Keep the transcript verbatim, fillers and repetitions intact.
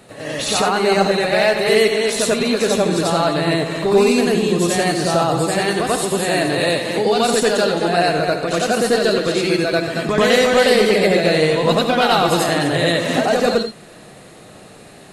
शान अहले बैत एक सभी के सब मिसाल है, कोई नहीं हुसैन सा, हुसैन बस हुसैन है। उमर से चल उमर तक, बशर से चल बशीर तक, बड़े बड़े ये कह गए बहुत बड़ा हुसैन है। अजब